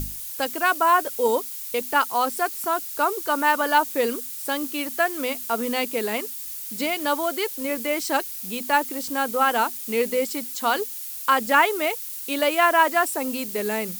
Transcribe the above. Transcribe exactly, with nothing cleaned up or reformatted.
तकरा बाद ओ एकटा औसतसँ कम कमायवला फिल्म सङ्कीर्तनमे अभिनय कयलनि जे नवोदित निर्देशक गीता कृष्णा द्वारा निर्देशित छल आ जाहिमे इलैयाराजा सङ्गीत देलनि।